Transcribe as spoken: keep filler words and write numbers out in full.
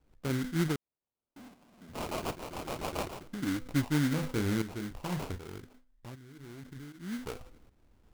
then either to do nothing is impossible, unable to do either.